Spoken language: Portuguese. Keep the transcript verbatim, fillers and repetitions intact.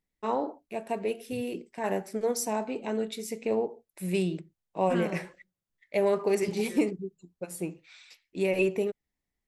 Mal, eu acabei que, cara, tu não sabe a notícia que eu vi. Olha, Ah, é uma coisa de, diga. de tipo assim. E aí tem